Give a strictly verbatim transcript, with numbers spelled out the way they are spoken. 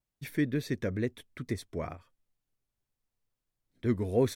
qui fait de ces tablettes tout espoir. De grosses